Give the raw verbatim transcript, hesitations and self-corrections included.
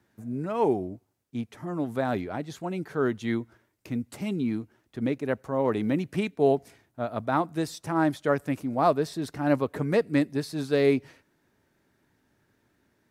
no eternal value. I just want to encourage you, continue to make it a priority. Many people uh, about this time start thinking, wow, this is kind of a commitment. This is a